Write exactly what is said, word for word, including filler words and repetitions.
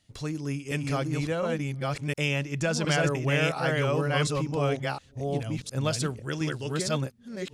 completely incognito, and it doesn't matter where I go, where most people, you know, unless they're really looking.